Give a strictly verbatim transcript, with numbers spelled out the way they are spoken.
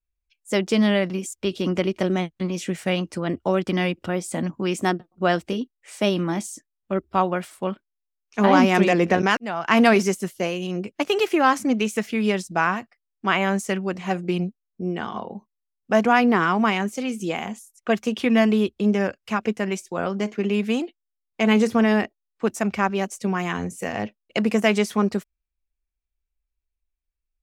So generally speaking, the little man is referring to an ordinary person who is not wealthy, famous, or powerful. Oh, I, I am the little man. No, I know it's just a saying. I think if you asked me this a few years back, my answer would have been no. But right now, my answer is yes, particularly in the capitalist world that we live in. And I just want to put some caveats to my answer because I just want to